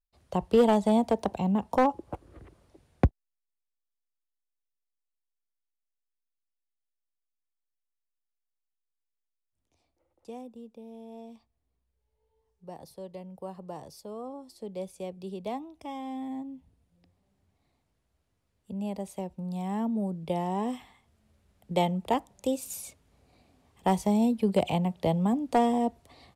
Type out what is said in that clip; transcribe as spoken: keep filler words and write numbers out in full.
Tapi rasanya tetap enak kok. Jadi deh, bakso dan kuah bakso sudah siap dihidangkan. Ini resepnya mudah dan praktis. Rasanya juga enak dan mantap.